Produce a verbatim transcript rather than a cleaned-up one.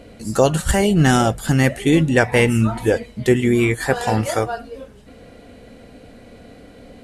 Godfrey ne prenait plus la peine de, de lui répondre.